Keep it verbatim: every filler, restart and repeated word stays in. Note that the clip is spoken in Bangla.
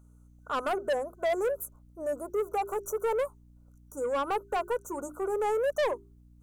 আমার ব্যাংক ব্যালেন্স নেগেটিভ দেখাচ্ছে কেন? কেউ আমার টাকা চুরি করে নেয়নি তো?